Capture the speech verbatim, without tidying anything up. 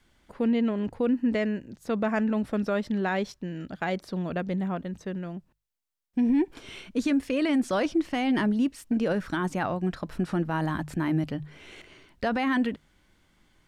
Kundinnen und Kunden denn zur Behandlung von solchen leichten Reizungen oder Bindehautentzündungen? Mhm. Ich empfehle in solchen Fällen am liebsten die Euphrasia-Augentropfen von Wala Arzneimittel. Dabei handelt